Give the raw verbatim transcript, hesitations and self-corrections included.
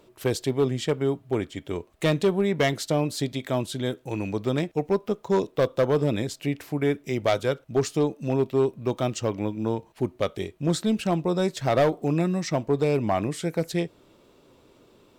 Festival হিসাবেও পরিচিত। Canterbury Bankstown city কাউন্সিলের অনুমোদনে ও প্রত্যক্ষ তত্ত্বাবধানে স্ট্রিট ফুডের এই বাজার বসত মূলত দোকান সংলগ্ন ফুটপাতে। মুসলিম সম্প্রদায় ছাড়াও অন্যান্য সম্প্রদায়ের মানুষের কাছে